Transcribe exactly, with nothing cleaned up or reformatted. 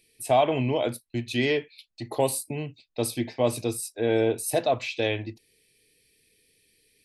Zahlung nur als Budget die Kosten, dass wir quasi das äh, Setup stellen, die